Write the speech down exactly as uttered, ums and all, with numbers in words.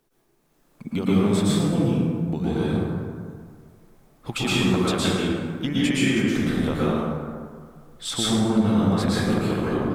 여러분 소문이 뭐예요? 혹시 갑자기 일주일 뒤가 소문 하나만 생각해볼까요?